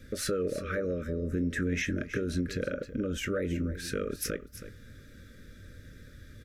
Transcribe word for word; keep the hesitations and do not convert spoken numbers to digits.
also a high level of intuition that goes into most writing. So it's like